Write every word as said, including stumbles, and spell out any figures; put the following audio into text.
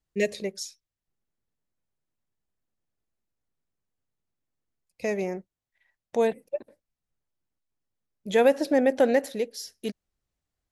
Netflix. Qué bien. Pues yo a veces me meto en Netflix y